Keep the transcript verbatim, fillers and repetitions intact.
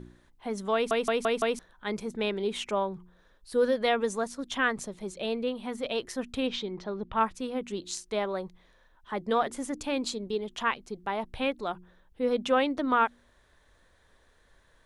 his voice, voice, voice, voice, and his memory strong, so that there was little chance of his ending his exhortation till the party had reached Stirling, had not his attention been attracted by a pedlar who had joined the march.